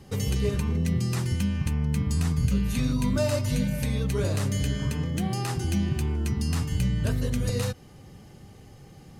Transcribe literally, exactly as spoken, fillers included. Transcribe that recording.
But you make it feel brand new. Nothing really